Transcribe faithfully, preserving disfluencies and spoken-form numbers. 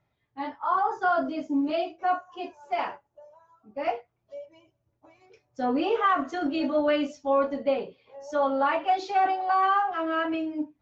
And also this makeup kit set. Okay? So we have two giveaways for today. So like and sharing lang ang aming